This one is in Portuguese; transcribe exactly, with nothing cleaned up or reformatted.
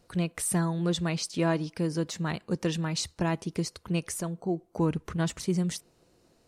conexão, umas mais teóricas, outros mais, outras mais práticas de conexão com o corpo. Nós precisamos